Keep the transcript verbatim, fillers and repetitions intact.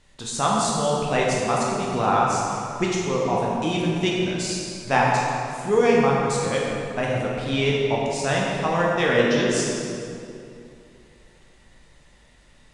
to some small plates of Muscovy glass which were of an even thickness, that, through a microscope, they have appeared of the same colour at their edges,